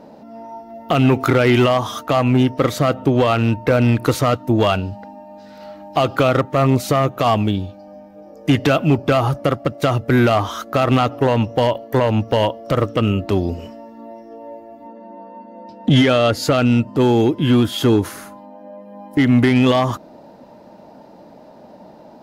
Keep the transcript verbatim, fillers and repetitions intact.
Anugerailah kami persatuan dan kesatuan, agar bangsa kami tidak mudah terpecah belah karena kelompok-kelompok tertentu. Ya Santo Yusuf, bimbinglah